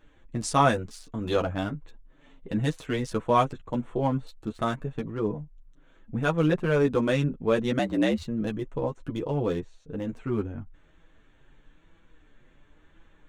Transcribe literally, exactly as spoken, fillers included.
In science, on the other hand, in history so far as it conforms to scientific rule, we have a literary domain where the imagination may be thought to be always an intruder.